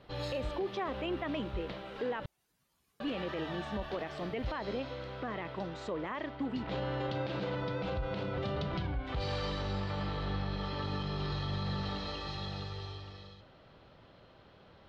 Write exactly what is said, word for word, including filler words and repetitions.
Escucha atentamente. La viene del mismo corazón del Padre para consolar tu vida.